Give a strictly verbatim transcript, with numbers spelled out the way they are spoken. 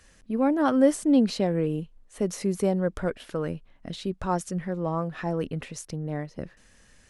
"You are not listening, chérie," said Suzanne reproachfully, as she paused in her long, highly interesting narrative.